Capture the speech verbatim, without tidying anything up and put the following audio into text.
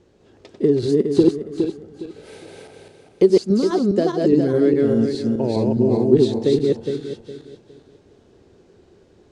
is, is it's not that the Americans are more risk-takers.